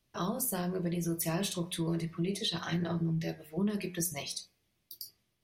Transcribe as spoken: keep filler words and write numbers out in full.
Aussagen über die Sozialstruktur und die politische Einordnung der Bewohner gibt es nicht.